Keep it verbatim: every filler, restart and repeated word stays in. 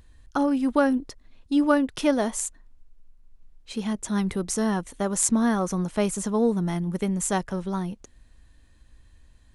"Oh, you won't, you won't kill us." She had time to observe that there were smiles on the faces of all the men within the circle of light.